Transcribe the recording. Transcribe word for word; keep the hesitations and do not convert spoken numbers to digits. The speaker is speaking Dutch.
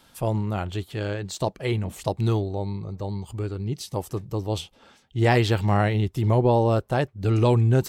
Van, nou, dan zit je in stap één of stap nul, dan, dan gebeurt er niets. Of dat, dat was jij, zeg maar, in je T-Mobile uh, tijd, de lone nut